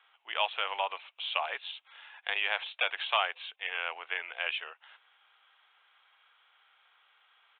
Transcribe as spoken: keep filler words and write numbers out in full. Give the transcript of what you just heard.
We also have a lot of sites, and you have static sites uh, within Azure.